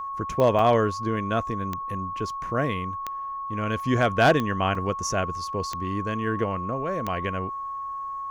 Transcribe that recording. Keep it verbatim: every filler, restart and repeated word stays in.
for twelve hours doing nothing and, and just praying, you know, and if you have that in your mind of what the Sabbath is supposed to be, then you're going, no way am I going to